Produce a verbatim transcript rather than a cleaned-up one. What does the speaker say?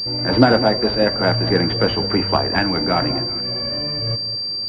As a matter of fact, this aircraft is getting special pre-flight, and we're guarding it.